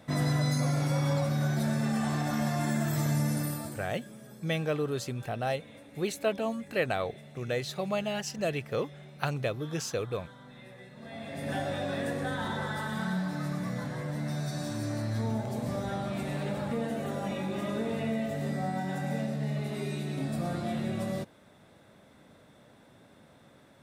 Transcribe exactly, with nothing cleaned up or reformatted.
ओमफ्राय मेंगालुरुसिम थानाय विस्टाड'म ट्रेनआव नुनाय समायना सिनारिखौ आं दाबो गोसोआव दं।